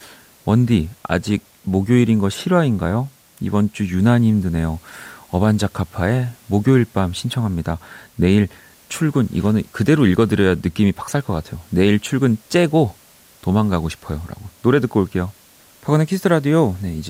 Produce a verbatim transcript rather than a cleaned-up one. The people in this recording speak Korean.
원디, 아직 목요일인 거 실화인가요? 이번 주 유난히 힘드네요. 어반자카파의 목요일 밤 신청합니다. 내일 출근, 이거는 그대로 읽어드려야 느낌이 팍 살 것 같아요. 내일 출근 째고 도망가고 싶어요. 라고. 노래 듣고 올게요. 박원의 키스 라디오. 네, 이제